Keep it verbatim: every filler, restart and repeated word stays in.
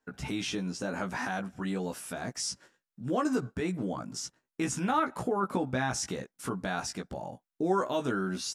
adaptations that have had real effects. One of the big ones is not Kuroko Basket for basketball or others